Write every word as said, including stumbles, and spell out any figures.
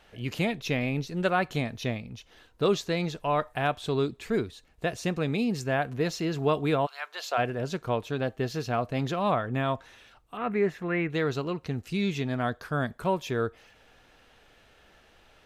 you can't change and that I can't change. Those things are absolute truths. That simply means that this is what we all have decided as a culture, that this is how things are. Now, obviously, there is a little confusion in our current culture